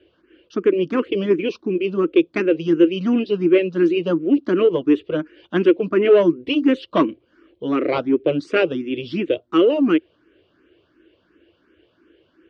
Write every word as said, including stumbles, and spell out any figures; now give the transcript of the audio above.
Soc en Miquel Jiménez i us convido a que cada dia de dilluns a divendres i de vuit a nou del vespre ens acompanyeu al Digues Com, la ràdio pensada i dirigida a l'home